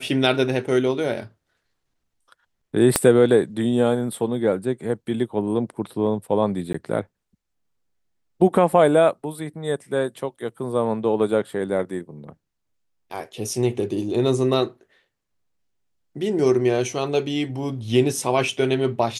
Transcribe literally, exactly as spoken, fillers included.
Filmlerde de hep öyle oluyor ya. E işte böyle dünyanın sonu gelecek. Hep birlik olalım, kurtulalım falan diyecekler. Bu kafayla, bu zihniyetle çok yakın zamanda olacak şeyler değil bunlar. Ya kesinlikle değil. En azından bilmiyorum ya, şu anda bir bu yeni savaş dönemi